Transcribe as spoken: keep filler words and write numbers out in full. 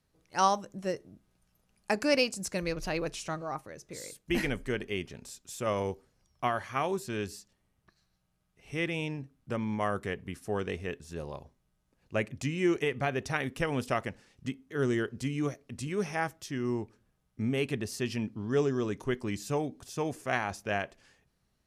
all the a good agent's going to be able to tell you what your stronger offer is, period. Speaking of good agents, so are houses hitting the market before they hit Zillow? Like, do you, it, by the time Kevin was talking do, earlier, do you do you have to make a decision really, really quickly, so so fast that